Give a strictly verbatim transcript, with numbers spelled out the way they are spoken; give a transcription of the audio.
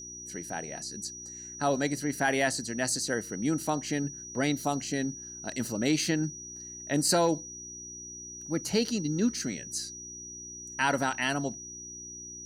three fatty acids. How omega three fatty acids are necessary for immune function, brain function, uh, inflammation. And so we're taking the nutrients out of our animal